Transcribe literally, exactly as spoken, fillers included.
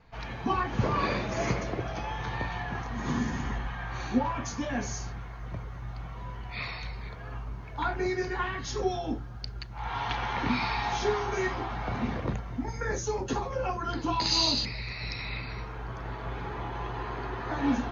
Watch this. I mean an actual shooting missile coming over the top of. That is